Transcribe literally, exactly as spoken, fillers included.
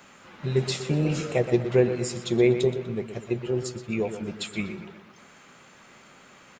Lichfield Cathedral is situated in the cathedral city of Lichfield.